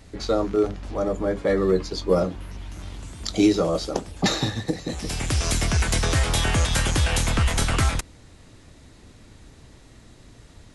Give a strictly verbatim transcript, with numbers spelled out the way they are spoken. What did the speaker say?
Example, one of my favorites as well. He's awesome.